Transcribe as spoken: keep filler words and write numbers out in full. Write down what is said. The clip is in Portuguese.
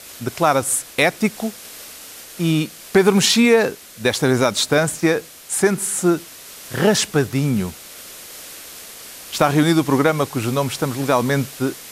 declara-se ético e Pedro Mexia, desta vez à distância, sente-se raspadinho. Está reunido o programa cujo nome estamos legalmente